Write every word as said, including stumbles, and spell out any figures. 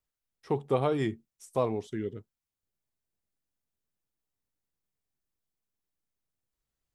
Çok daha iyi Star Wars'a göre.